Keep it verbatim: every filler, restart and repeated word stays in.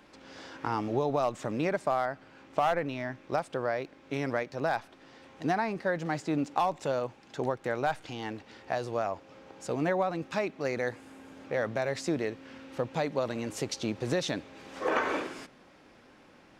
Um, we'll weld from near to far, far to near, left to right, and right to left. And then I encourage my students also to work their left hand as well. So when they're welding pipe later, they're better suited for pipe welding in six G position.